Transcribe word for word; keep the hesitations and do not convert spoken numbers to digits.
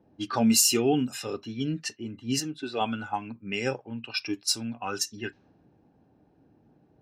Die Kommission verdient in diesem Zusammenhang mehr Unterstützung als ihr